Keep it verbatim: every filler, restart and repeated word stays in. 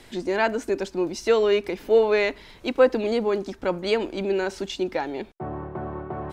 жизнерадостные, то, что мы веселые, кайфовые, и поэтому не было никаких проблем именно с учениками.